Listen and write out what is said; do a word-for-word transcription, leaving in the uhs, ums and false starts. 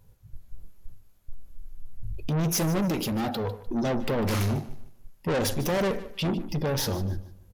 Inizialmente chiamato "L'autodromo", può ospitare più di persone.